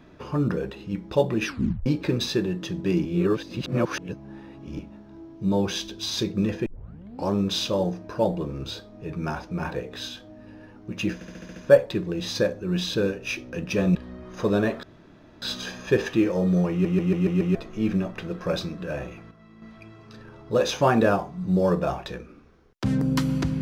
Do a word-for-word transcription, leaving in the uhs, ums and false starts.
hundred, he published what he considered to be the most significant unsolved problems in mathematics, which effectively set the research agenda for the next fifty or more years, even up to the present day. Let's find out more about him.